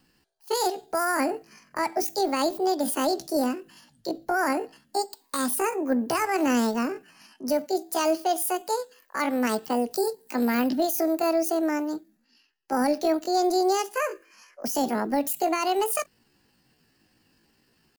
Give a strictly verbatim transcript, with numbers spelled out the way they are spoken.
फिर पॉल और उसकी वाइफ ने डिसाइड किया कि पॉल एक ऐसा गुड्डा बनाएगा जो कि चल फिर सके और माइकल की कमांड भी सुनकर उसे माने। पॉल क्योंकि इंजीनियर था, उसे रॉबर्ट्स के बारे में सब